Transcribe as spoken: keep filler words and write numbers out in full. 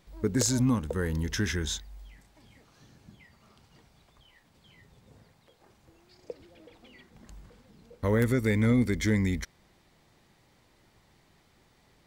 but this is not very nutritious. However, they know that during the